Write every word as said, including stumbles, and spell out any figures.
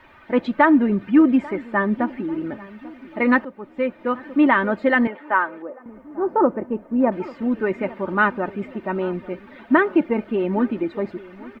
recitando in più di sessanta film. Renato Pozzetto Milano ce l'ha nel sangue, non solo perché qui ha vissuto e si è formato artisticamente, ma anche perché molti dei suoi successi